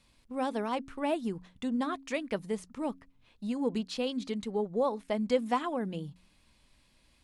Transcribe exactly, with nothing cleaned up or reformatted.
"Brother, I pray you, do not drink of this brook. You will be changed into a wolf and devour me."